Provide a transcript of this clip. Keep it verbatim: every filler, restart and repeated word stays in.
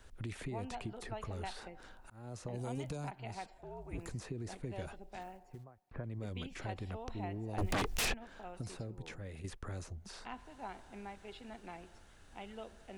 but he feared to keep too like close, as although the darkness would conceal his like figure, he might at any moment tread in a pool or ditch, and so betray his presence. After that, in my vision at night, I looked and